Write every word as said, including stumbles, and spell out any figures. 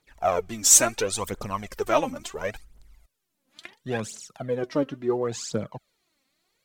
uh, being centers of economic development, right? Yes, I mean, I try to be always uh,